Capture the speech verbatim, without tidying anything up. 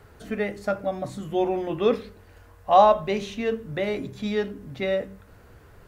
Süre saklanması zorunludur. A beş yıl, B iki yıl, C